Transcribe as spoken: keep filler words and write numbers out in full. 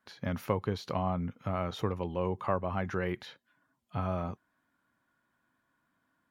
and focused on uh, sort of a low carbohydrate uh,